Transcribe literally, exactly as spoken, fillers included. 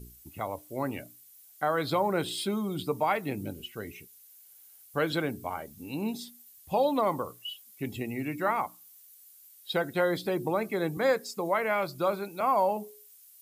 In California, Arizona sues the Biden administration. President Biden's poll numbers continue to drop. Secretary of State Blinken admits the White House doesn't know